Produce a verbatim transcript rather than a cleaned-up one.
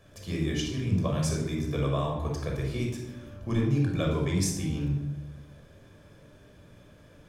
kjer je štiriindvajset let deloval kot katehet, urednik blagovesti in